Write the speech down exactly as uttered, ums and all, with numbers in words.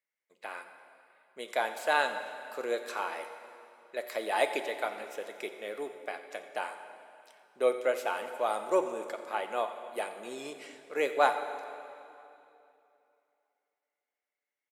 ต่างๆมีการสร้างเครือข่ายและขยายกิจกรรมทางเศรษฐกิจในรูปแบบต่างๆโดยประสานความร่วมมือกับภายนอกอย่างนี้เรียกว่า